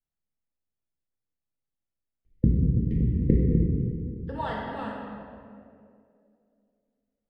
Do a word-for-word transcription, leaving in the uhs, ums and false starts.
Đúng rồi, đúng rồi.